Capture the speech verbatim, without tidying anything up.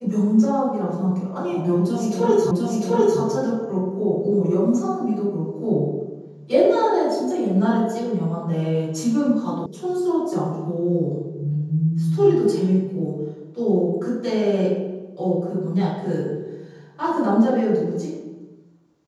명작이라고 생각해요. 아니 명작이 스토리 자체, 스토리 자체도 그렇고 어, 영상미도 그렇고 옛날에 진짜 옛날에 찍은 영화인데 지금 봐도 촌스럽지 않고 음. 스토리도 재밌고 또 그때 어 그 뭐냐 그 아 그 남자 배우 누구지?